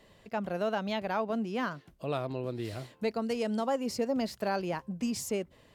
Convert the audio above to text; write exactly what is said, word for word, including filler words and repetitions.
Campredó, Damià Grau, bon dia. Hola, molt bon dia. Bé, com dèiem, nova edició de Mestralia, disset